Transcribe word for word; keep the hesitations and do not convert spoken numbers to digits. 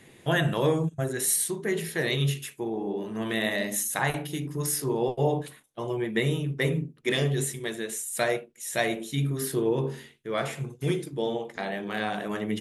Não é novo, mas é super diferente. Tipo, o nome é Saiki Kusuo. É um nome bem, bem grande, assim, mas é Sai, Saiki Kusuo. Eu acho muito bom, cara. É, uma, é um anime